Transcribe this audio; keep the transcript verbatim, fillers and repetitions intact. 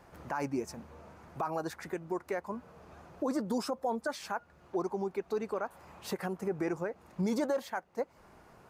দায় দিয়েছেন। বাংলাদেশ ক্রিকেট বোর্ডকে এখন ওই যে দুশো পঞ্চাশ ষাট ওরকম উইকেট তৈরি করা, সেখান থেকে বের হয়ে নিজেদের স্বার্থে